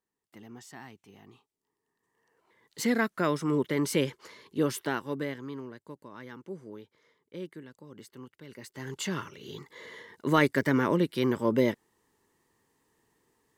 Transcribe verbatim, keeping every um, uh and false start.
ajattelemassa äitiäni. Se rakkaus muuten se, josta Robert minulle koko ajan puhui, ei kyllä kohdistunut pelkästään Charlieen, vaikka tämä olikin Robert